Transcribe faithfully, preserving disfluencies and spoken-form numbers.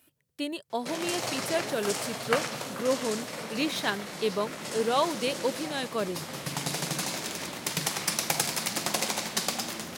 তিনি অহমীয়া ফিচার চলচ্চিত্র গ্রহণ, রিশাং এবং রউদে অভিনয় করেন।